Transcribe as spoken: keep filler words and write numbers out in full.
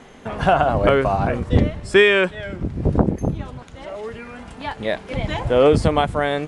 Wait, bye. See you. See you. What we're doing? Yeah. Yeah. So those are my friends.